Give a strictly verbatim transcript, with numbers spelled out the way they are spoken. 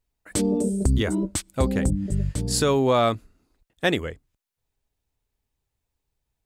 Yeah, okay. So, uh, anyway.